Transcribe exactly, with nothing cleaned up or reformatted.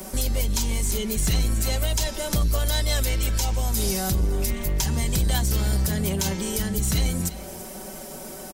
Ni bedi ese ni sente repete mo kola ni amedi pabo mi ya. Ameni daswa kani radia ni sente.